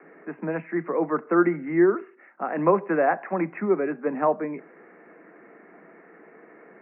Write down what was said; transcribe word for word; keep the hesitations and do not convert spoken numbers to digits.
this ministry for over thirty years, uh, and most of that, twenty-two of it, has been helping